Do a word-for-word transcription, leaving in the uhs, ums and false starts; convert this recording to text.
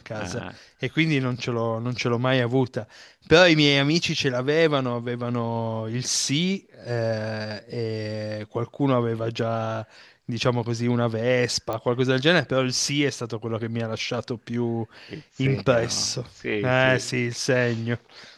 casa ah. e quindi non ce l'ho, non ce l'ho mai avuta, però i miei amici ce l'avevano, avevano il sì, eh, e qualcuno aveva già, diciamo così, una Vespa, qualcosa del genere, però il sì è stato quello che mi ha lasciato più il impresso. Segno. Sì, eh sì. sì, il segno.